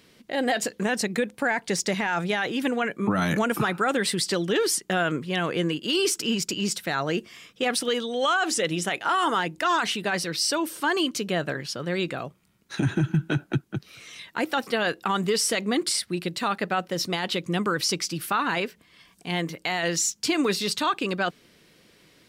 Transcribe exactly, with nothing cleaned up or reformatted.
And that's that's a good practice to have. Yeah, even one, right. one of my brothers who still lives, um, you know, in the East, East, East Valley, he absolutely loves it. He's like, oh, my gosh, you guys are so funny together. So there you go. I thought uh, on this segment we could talk about this magic number of sixty-five. And as Tim was just talking about,